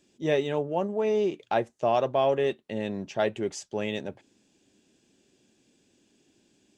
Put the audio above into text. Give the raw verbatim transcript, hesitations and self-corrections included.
Yeah, you know, one way I've thought about it and tried to explain it in the